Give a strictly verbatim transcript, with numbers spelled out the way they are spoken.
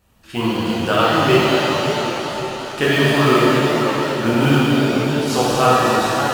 Une dans l'arrivée, quel est le, le nœud central